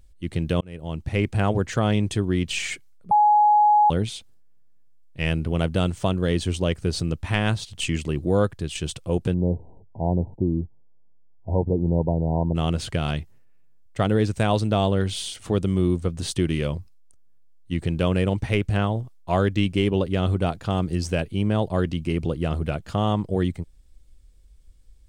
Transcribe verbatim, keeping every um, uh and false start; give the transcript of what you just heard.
You can donate on PayPal. We're trying to reach dollars. And when I've done fundraisers like this in the past, it's usually worked. It's just openness, honesty. I hope that you know by now I'm an honest guy. Trying to raise one thousand dollars for the move of the studio. You can donate on PayPal. r d gable at yahoo dot com is that email, r d gable at yahoo dot com, or you can